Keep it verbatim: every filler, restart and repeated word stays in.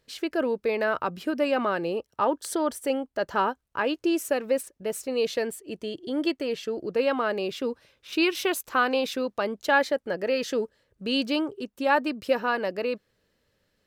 वैश्विकरूपेण अभ्युदयमाने outsourcing तथा ऐ.टी.सर्विस् destinations इति इङ्गितेषु उदयमानेषु शीर्षस्थानेषु पञ्चाशत् नगरेषु बीजिङ्ग् इत्यादिभ्यः नगरेभ्यः